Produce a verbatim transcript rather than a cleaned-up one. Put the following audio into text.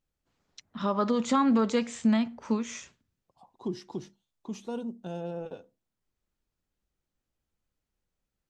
Havada uçan böcek, sinek, kuş. Kuş, kuş. Kuşların e,